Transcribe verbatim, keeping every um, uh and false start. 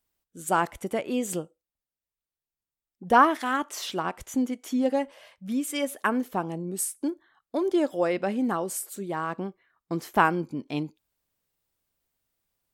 sagte der Esel. Da ratschlagten die Tiere, wie sie es anfangen müssten, um die Räuber hinauszujagen, und fanden endlich